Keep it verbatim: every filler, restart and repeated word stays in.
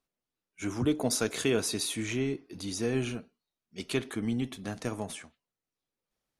Je voulais consacrer à ces sujets, disais-je, mes quelques minutes d'intervention.